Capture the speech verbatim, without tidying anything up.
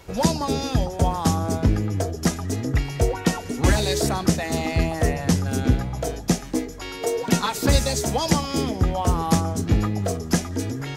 woman, really something. I say this woman,